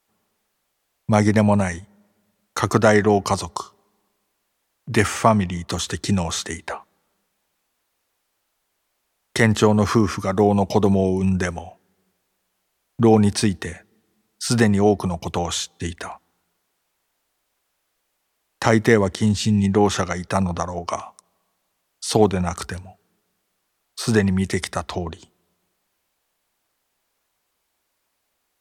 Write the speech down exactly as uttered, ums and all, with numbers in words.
紛れもない拡大老家族、デフファミリーとして機能していた。堅調の夫婦が老の子供を産んでも、老についてすでに多くのことを知っていた。大抵は近親に老者がいたのだろうが、そうでなくても、すでに見てきた通り、